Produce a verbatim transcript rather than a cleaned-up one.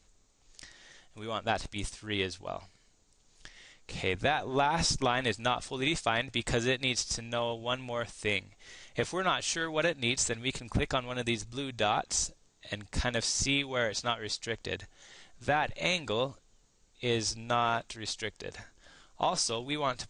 And we want that to be three as well. Okay, that last line is not fully defined because it needs to know one more thing. If we're not sure what it needs, then we can click on one of these blue dots and kind of see where it's not restricted. That angle is not restricted. Also, we want to